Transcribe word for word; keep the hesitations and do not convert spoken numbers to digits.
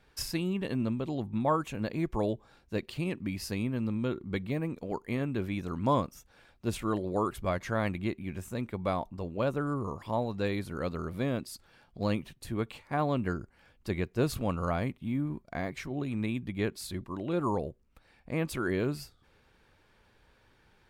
seen in the middle of March and April that can't be seen in the beginning or end of either month. This rule works by trying to get you to think about the weather or holidays or other events linked to a calendar. To get this one right, you actually need to get super literal. Answer is